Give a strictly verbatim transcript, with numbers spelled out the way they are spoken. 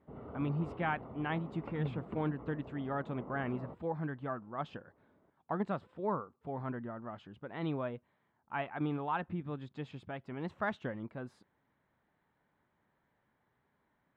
I mean, he's got ninety-two carries for four hundred thirty-three yards on the ground. He's a four hundred yard rusher. Arkansas has four four hundred yard rushers. But anyway, I, I mean, a lot of people just disrespect him, and it's frustrating because